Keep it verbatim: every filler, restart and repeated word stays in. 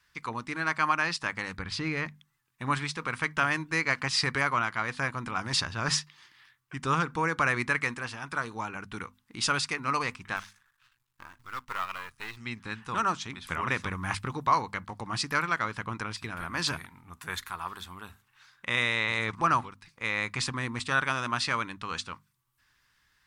que como tiene la cámara esta que le persigue, hemos visto perfectamente que casi se pega con la cabeza contra la mesa, ¿sabes? Y todo el pobre para evitar que entrase. Ha entrado igual, Arturo. Y ¿sabes qué? No lo voy a quitar. Bueno, pero agradecéis mi intento. No, no, sí, pero hombre, pero me has preocupado, que un poco más si te abres la cabeza contra la esquina de la mesa. No te descalabres, hombre. Eh, bueno, eh, que se me, me estoy alargando demasiado en, en todo esto.